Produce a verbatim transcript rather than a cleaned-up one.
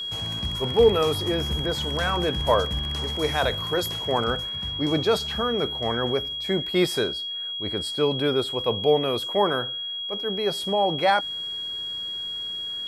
The bullnose is this rounded part. If we had a crisp corner, we would just turn the corner with two pieces. We could still do this with a bullnose corner, but there'd be a small gap.